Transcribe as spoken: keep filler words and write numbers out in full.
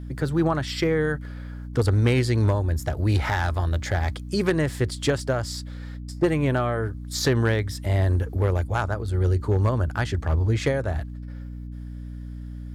because we want to share those amazing moments that we have on the track, even if it's just us sitting in our sim rigs and we're like, wow, that was a really cool moment. I should probably share that.